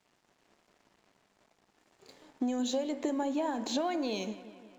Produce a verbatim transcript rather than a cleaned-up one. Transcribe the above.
неужели ты моя джонни